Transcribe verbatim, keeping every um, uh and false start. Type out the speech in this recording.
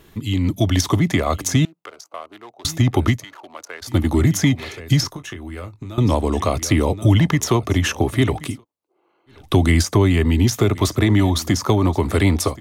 in v bliskoviti akciji prestavilo kosti pobitih v Macesnovi Gorici iz Kočevja na novo lokacijo v Lipico pri Škofji Loki. To gesto je minister pospremil s tiskovno konferenco.